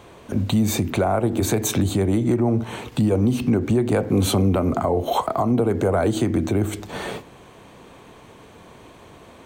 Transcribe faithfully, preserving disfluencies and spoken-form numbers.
Diese klare gesetzliche Regelung, die ja nicht nur Biergärten, sondern auch andere Bereiche betrifft,